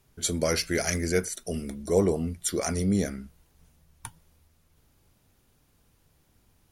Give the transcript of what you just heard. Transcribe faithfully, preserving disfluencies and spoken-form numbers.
Zum Beispiel eingesetzt, um Gollum zu animieren.